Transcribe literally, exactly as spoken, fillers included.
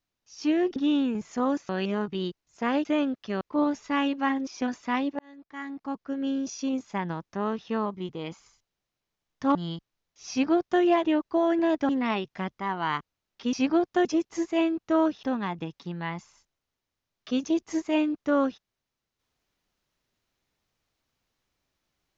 衆議院総裁及び再選挙高裁判所裁判官国民審査の投票日です。都に、仕事や旅行などない方は、期日実前投票ができます。期日前投票